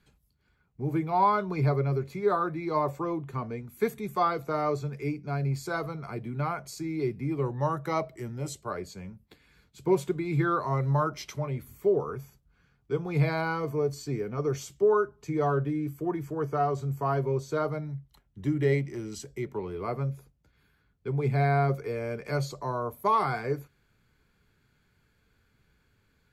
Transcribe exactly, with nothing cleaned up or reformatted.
Moving on, we have another T R D off-road coming, fifty-five thousand eight hundred ninety-seven dollars. I do not see a dealer markup in this pricing. Supposed to be here on March twenty-fourth. Then we have, let's see, another Sport T R D, forty-four thousand five hundred seven dollars. Due date is April eleventh. Then we have an S R five.